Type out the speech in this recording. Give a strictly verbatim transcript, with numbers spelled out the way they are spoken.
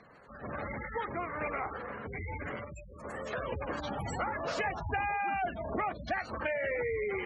Ancestors, protect me!